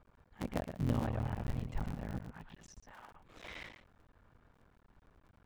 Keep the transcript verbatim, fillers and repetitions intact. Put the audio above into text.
I got, no, I don't have any time there. I just,